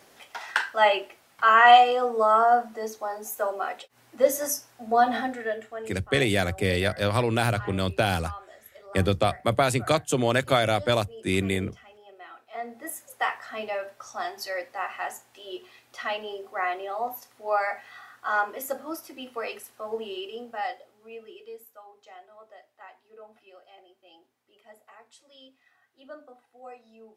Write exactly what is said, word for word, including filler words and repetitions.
Like, I love this one so much. This is one hundred twenty pelin jälkeen ja, ja haluan nähdä, kun ne on täällä. Ja tota, mä pääsin katsomaan, eka erää pelattiin, niin... And this is that kind of cleanser that has the tiny granules for... Um, it's supposed to be for exfoliating, but really it is so gentle that, that you don't feel anything. Because actually, even before you